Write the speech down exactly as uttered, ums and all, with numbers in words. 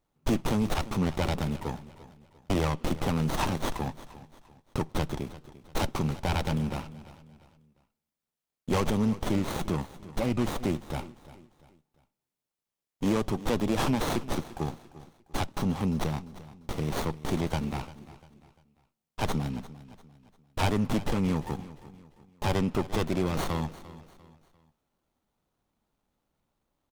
비평이 작품을 따라다니고 이어 비평은 사라지고 독자들이 작품을 따라다닌다. 여정은 길 수도 짧을 수도 있다. 이어 독자들이 하나씩 듣고 작품 혼자 계속 길을 간다. 하지만 다른 비평이 오고 다른 독자들이 와서